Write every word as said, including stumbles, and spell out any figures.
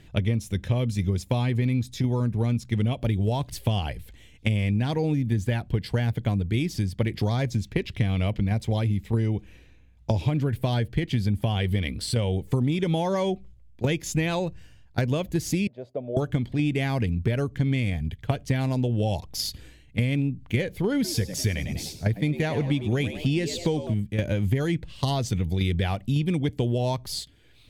against the Cubs. He goes five innings, two earned runs given up, but he walked five. And not only does that put traffic on the bases, but it drives his pitch count up, and that's why he threw one hundred five pitches in five innings. So for me tomorrow, Blake Snell, I'd love to see just a more complete outing, better command, cut down on the walks, and get through six, six innings. innings. I think that would be great. He has spoken uh, very positively about, even with the walks,